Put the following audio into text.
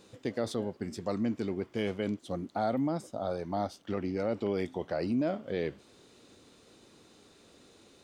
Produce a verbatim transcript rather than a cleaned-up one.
En este caso, principalmente lo que ustedes ven son armas, además clorhidrato de cocaína, eh,